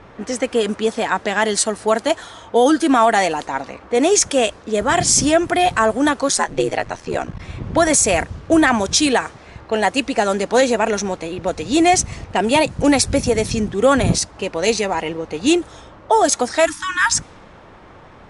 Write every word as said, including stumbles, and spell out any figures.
antes de que empiece a pegar el sol fuerte o última hora de la tarde. Tenéis que llevar siempre alguna cosa de hidratación. Puede ser una mochila con la típica donde podéis llevar los botellines, también hay una especie de cinturones que podéis llevar el botellín, o escoger zonas